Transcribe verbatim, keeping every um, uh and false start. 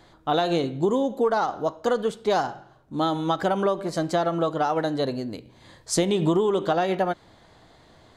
అలాగే గురువు కూడా వక్ర దృష్ట్యా మ మకరంలోకి సంచారంలోకి రావడం జరిగింది. శని గురువులు కలయటం